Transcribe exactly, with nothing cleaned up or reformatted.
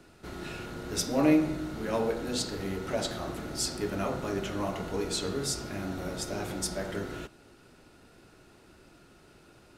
This morning, we all witnessed a press conference given out by the Toronto Police Service and uh, Staff Inspector